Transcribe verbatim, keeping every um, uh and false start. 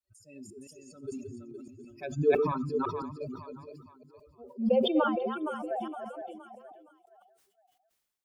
Somebody, somebody has no concept. Vegemite.